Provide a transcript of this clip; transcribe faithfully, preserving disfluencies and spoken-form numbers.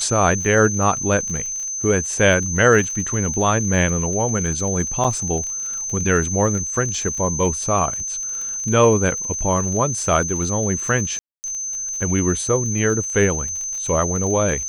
side dared not let me, who had said marriage between a blind man and a woman is only possible when there is more than friendship on both sides, know that upon one side there was only friendship, and we were so near to failing, so I went away.